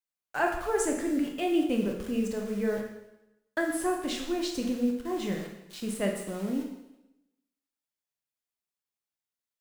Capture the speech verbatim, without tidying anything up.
Of course I couldn't be anything but pleased over your unselfish wish to give me pleasure, she said slowly.